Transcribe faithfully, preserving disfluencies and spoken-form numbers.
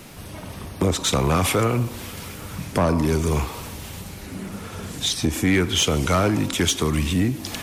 Μας ξανάφεραν πάλι εδώ στη θεία του Σαγκάλη και στο Οργή